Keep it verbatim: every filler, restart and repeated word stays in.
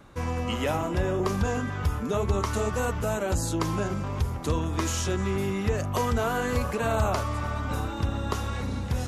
Ja ne umem, mnogo toga da razumem, to više nije onaj grad.